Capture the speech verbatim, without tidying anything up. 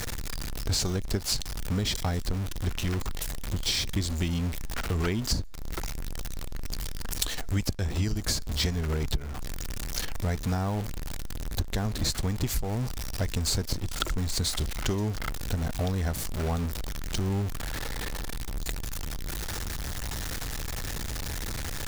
the selected mesh item, the cube, which is being arrayed with a helix generator. Right now the count is twenty-four. I can set it for instance to two, then I only have one, two,